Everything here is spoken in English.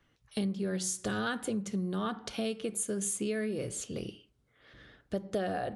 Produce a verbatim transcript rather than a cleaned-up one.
and you're starting to not take it so seriously. But the,